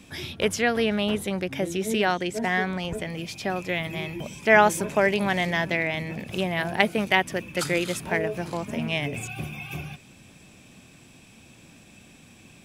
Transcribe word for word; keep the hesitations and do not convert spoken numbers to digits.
It's really amazing because you see all these families and these children, and they're all supporting one another, and you know, I think that's what the greatest part of the whole thing is.